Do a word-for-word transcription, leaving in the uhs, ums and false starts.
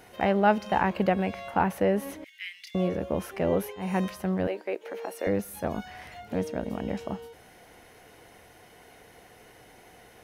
I loved the academic classes and musical skills. I had some really great professors, so it was really wonderful.